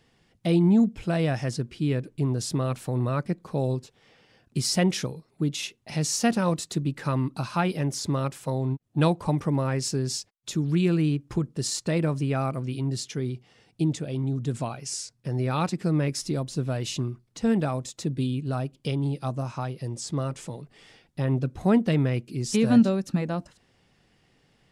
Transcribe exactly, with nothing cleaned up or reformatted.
A new player has appeared in the smartphone market called Essential, which has set out to become a high-end smartphone, no compromises, to really put the state-of-the-art of the industry into a new device. And the article makes the observation, turned out to be like any other high-end smartphone. And the point they make is even that... Even though it's made out of...